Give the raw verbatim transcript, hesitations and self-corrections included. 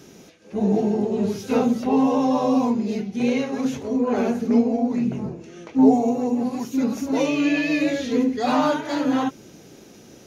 Пусть он помнит девушку родную, пусть он слышит, как она